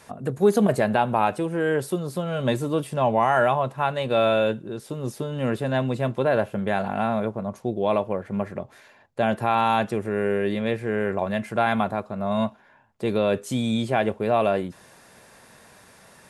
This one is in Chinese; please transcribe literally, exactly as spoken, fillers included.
啊，这不会这么简单吧？就是孙子孙女每次都去那儿玩儿，然后他那个呃孙子孙女现在目前不在他身边了，然后有可能出国了或者什么似的。但是他就是因为是老年痴呆嘛，他可能这个记忆一下就回到了以